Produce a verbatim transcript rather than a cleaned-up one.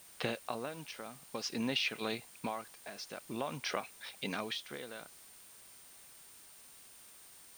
The Elantra was initially marked as the Lontra in Australia